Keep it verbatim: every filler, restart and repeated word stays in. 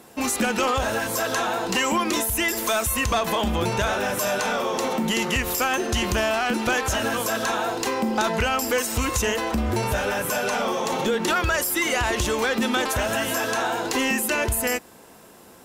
Muscador de homicide farci bavon bontal Guigui Fall divin Al Pacino Abraham Vespucci Dodo Massia Joël de Mathieu Isaac